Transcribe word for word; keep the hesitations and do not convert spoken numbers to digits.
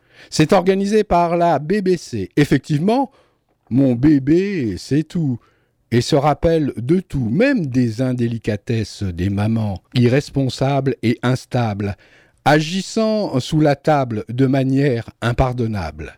C'est organisé par la B B C. Effectivement, mon bébé sait tout et se rappelle de tout, même des indélicatesses des mamans, irresponsables et instables, agissant sous la table de manière impardonnable.